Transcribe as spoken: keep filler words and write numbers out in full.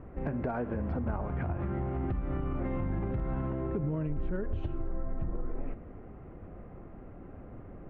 and dive into Malachi. Good morning, church.